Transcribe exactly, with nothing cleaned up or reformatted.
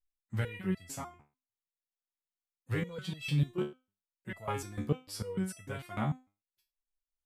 Very greeting sound. Ring modulation input requires an input, so we'll skip that for now.